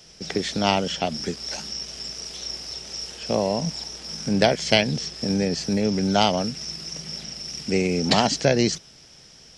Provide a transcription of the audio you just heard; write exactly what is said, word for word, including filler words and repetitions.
Krishna Rasabhrita. So, in that sense, in this new Vrindavan, the master is